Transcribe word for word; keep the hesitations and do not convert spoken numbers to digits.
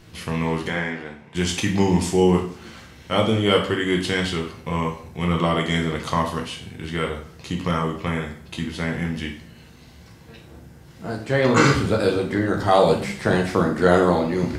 from those games and just keep moving forward. I think we got a pretty good chance of uh, winning a lot of games in the conference. You just got to keep playing how we're playing and keep the same energy. Uh, Jalen, this is a, as a junior college transfer in general, and you